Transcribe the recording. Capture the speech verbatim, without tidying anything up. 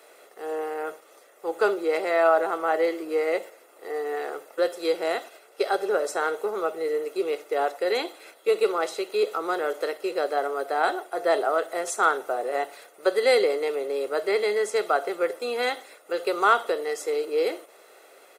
हुक्म यह है और हमारे लिए व्रत यह है कि अदल व एहसान को हम अपनी ज़िंदगी में इख्तियार करें, क्योंकि माशरे की अमन और तरक्की का दारोमदार अदल और एहसान पर है, बदले लेने में नहीं। बदले लेने से बातें बढ़ती हैं, बल्कि माफ़ करने से ये